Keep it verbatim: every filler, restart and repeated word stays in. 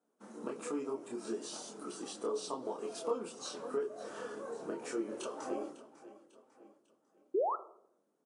Make sure you don't do this, because this does somewhat expose the secret. Make sure you tuck the